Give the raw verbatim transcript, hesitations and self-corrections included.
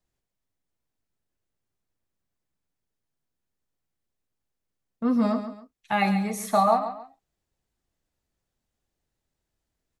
Uhum. Aí só.